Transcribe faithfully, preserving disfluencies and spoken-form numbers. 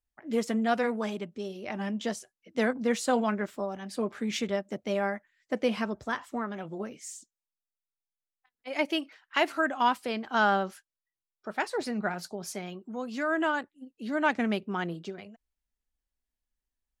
there's another way to be. And I'm just, they're, they're so wonderful. And I'm so appreciative that they are, that they have a platform and a voice. I, I think I've heard often of professors in grad school saying, well, you're not, you're not going to make money doing that.